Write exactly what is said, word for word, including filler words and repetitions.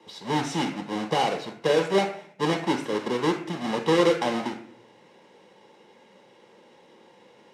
Sì, sì, di puntare su Tesla e ne acquista i brevetti di motore Andy.